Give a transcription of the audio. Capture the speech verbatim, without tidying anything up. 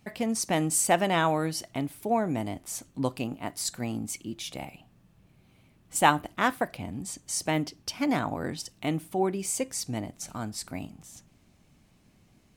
Americans spend seven hours and four minutes looking at screens each day. South Africans spent ten hours and forty-six minutes on screens.